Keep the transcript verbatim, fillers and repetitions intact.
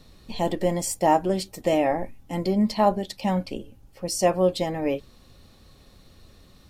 had been established there and in Talbot County for several generations.